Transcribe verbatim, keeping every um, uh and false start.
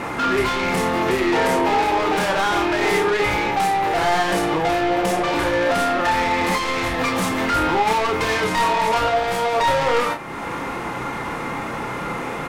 Lead me, Lord, that I may reach that golden land. Lord, there's no other